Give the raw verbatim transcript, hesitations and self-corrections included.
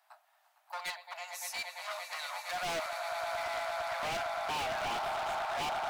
con el principio de lograr llevar a la sociedad